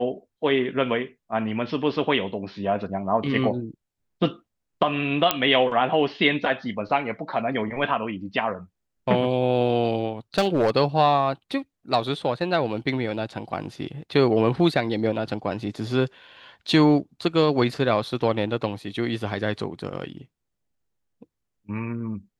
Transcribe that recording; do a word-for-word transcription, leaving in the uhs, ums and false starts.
会认为啊你们是不是会有东西啊怎样，然后结果是真的没有，然后现在基本上也不可能有，因为他都已经嫁人。哦，像我的话，就老实说，现在我们并没有那层关系，就我们互相也没有那层关系，只是就这个维持了十多年的东西，就一直还在走着而已。嗯，